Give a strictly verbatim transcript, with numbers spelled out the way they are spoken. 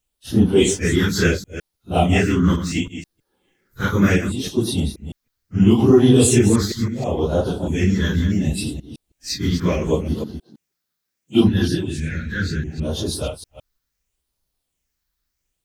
Sunt o experiență la miezul nopții. Dacă mai ridici puțin, lucrurile se vor schimba odată cu venirea dimineții. Spiritual vorbind. Dumnezeu îți garantează acesta.